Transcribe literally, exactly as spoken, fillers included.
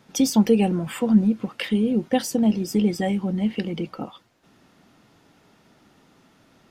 Des outils sont également fournis pour créer ou personnaliser les aéronefs et les décors.